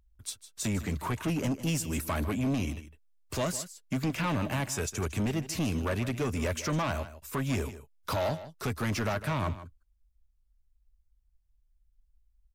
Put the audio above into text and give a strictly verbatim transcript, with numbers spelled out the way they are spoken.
so you can quickly and easily find what you need. Plus, you can count on access to a committed team ready to go the extra mile for you. Call click Grainger dot com